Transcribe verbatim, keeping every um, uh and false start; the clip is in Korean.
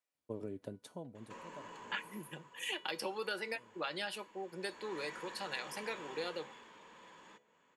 그거를 일단 처음 먼저 깨달았어요. 아니 저보다 생각 많이 하셨고 근데 또 왜 그렇잖아요. 생각을 오래 하다